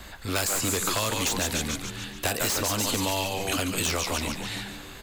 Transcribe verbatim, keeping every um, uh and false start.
و سی به کار میشنویم در اصفهانی که ما میخوایم اجرا کنیم.